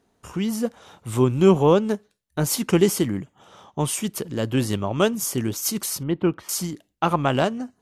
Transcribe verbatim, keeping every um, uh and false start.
détruisent vos neurones ainsi que les cellules. Ensuite, la deuxième hormone, c'est le six-méthoxyharmalane